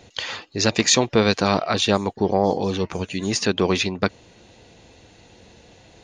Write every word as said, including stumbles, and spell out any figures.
Les infections peuvent être à germe courant ou opportunistes d'origine bactérienne.